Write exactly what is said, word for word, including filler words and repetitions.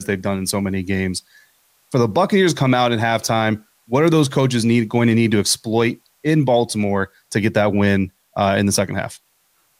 they've done in so many games. For the Buccaneers come out at halftime, what are those coaches need going to need to exploit in Baltimore to get that win uh, in the second half?